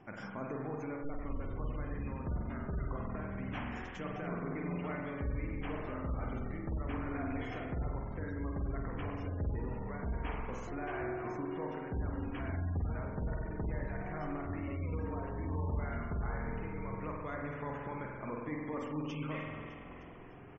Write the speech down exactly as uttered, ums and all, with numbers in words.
On the road to the back of the coast, I didn't know that I got that beat. Chopped out, we get no wine on the beat. I just do what I want to like next time. I was telling them like a Russian. They don't rap or slide. Cause who's talking to them with that? That's exactly the guy that count my beat. You know what I do all right. I ain't the king of my bluff, I ain't far from it. I'm a big boss, Gucci, huh?